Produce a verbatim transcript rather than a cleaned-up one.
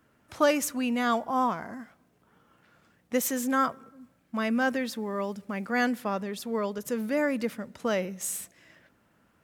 place we now are. This is not my mother's world, my grandfather's world. It's a very different place.